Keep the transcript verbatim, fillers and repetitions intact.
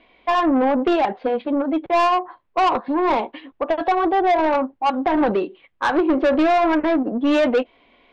একটা নদী আছে, সেই নদীটা, ও হ্যাঁ, ওটা তো আমাদের আহ, পদ্মা নদী। আমি যদিও মানে গিয়ে দেখি